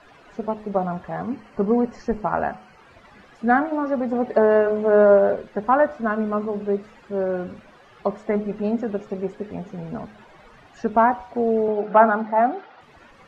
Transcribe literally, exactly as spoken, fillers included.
w przypadku Ban Chem to były trzy fale. Tsunami może być, w, w, te fale tsunami mogą być w odstępie pięciu do czterdziestu pięciu minut. W przypadku Ban Chem